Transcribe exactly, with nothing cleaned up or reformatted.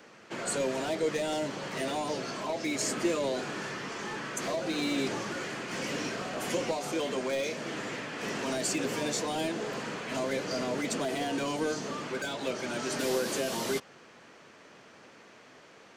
So when I go down and I'll I'll be still, I'll be a football field away when I see the finish line, and I'll, and I'll reach my hand over without looking. I just know where it's at. I'll reach